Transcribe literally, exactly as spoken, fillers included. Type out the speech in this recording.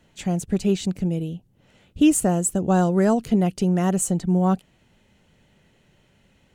Transportation Committee. He says that while rail connecting Madison to Milwaukee